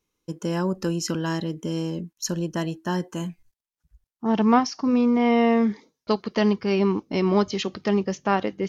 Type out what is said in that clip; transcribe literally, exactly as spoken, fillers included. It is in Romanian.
de autoizolare, de solidaritate? A rămas cu mine o puternică emoție și o puternică stare de